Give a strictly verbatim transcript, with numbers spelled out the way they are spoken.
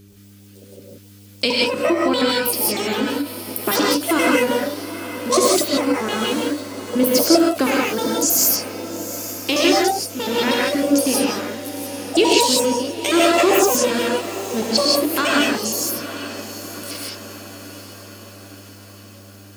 mystical goblins, and the raccoon, usually also with eyes.